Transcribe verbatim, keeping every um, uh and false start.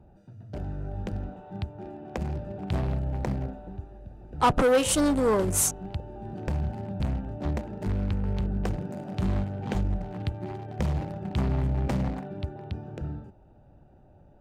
Operational rules.